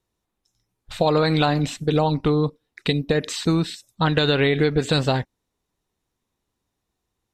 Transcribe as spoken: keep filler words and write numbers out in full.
Following lines belong to Kintetsus under the Railway Business Act.